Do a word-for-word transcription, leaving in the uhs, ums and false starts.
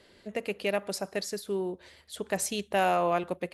gente que quiera pues hacerse su, su casita o algo pequeño